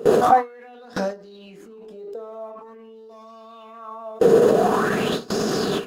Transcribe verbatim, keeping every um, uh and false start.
خير الحديث كتاب الله